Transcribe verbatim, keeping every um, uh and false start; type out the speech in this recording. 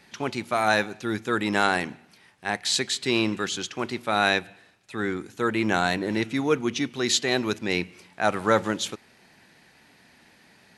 twenty-five through thirty-nine. Acts sixteen, verses twenty-five through thirty-nine. And if you would, would you please stand with me out of reverence for